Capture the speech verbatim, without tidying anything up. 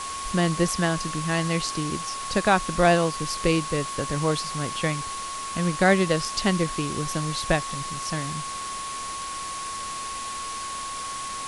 Men dismounted behind their steeds, took off the bridles with spade bits that their horses might drink, and regarded us tenderfeet with some respect and concern.